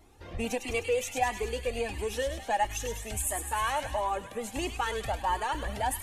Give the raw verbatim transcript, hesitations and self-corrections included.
BJP ने पेश किया दिल्ली के लिए विजन, करप्शन फ्री सरकार और बिजली पानी का वादा, महिला